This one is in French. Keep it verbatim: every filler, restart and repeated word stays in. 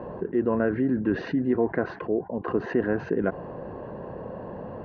est dans la ville de Sidirocastro, entre Cérès et la